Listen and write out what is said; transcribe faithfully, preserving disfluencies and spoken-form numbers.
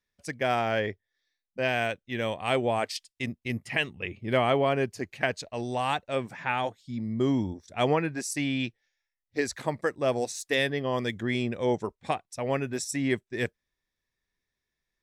It's a guy that, you know, I watched in, intently. You know, I wanted to catch a lot of how he moved. I wanted to see his comfort level standing on the green over putts. I wanted to see if, if